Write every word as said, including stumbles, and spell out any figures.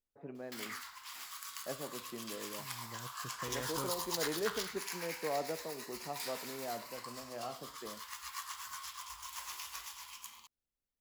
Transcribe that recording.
फिर मैं नहीं, ऐसा कुछ सीन रहेगा। बात तो सही मैं है सोच तो रहा हूँ कि मैं रिलेशनशिप में तो आ जाता हूँ, कोई खास बात नहीं है, आज का समय है, आ सकते हैं।